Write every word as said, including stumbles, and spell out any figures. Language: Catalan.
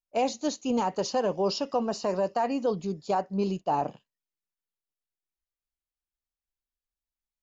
És destinat a Saragossa com a secretari del jutjat militar.